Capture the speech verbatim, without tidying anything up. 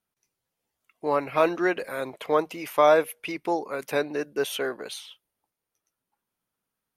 One hundred and twenty-five people attended the service.